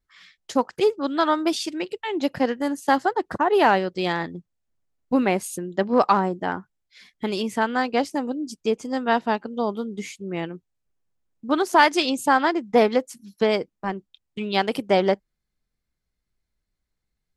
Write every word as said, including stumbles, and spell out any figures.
Çok değil. Bundan on beş yirmi gün önce Karadeniz tarafına kar yağıyordu yani. Bu mevsimde, bu ayda. Hani insanlar gerçekten bunun ciddiyetinin ben farkında olduğunu düşünmüyorum. Bunu sadece insanlar değil, devlet ve hani dünyadaki devlet